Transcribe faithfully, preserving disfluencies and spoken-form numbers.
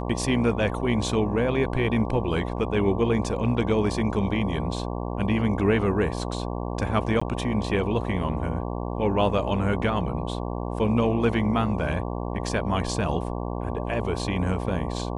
It seemed that their queen so rarely appeared in public that they were willing to undergo this inconvenience, and even graver risks, to have the opportunity of looking on her, or rather on her garments, for no living man there, except myself, had ever seen her face.